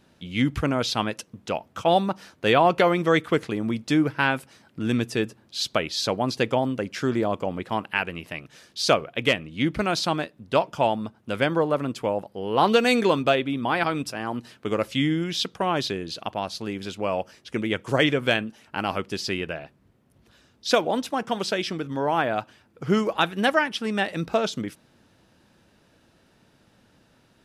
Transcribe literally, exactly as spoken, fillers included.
youpreneur summit dot com. They are going very quickly, and we do have limited space. So once they're gone, they truly are gone. We can't add anything. So again, youpreneur summit dot com, November eleventh and twelfth, London, England, baby, my hometown. We've got a few surprises up our sleeves as well. It's going to be a great event, and I hope to see you there. So on to my conversation with Mariah, who I've never actually met in person before.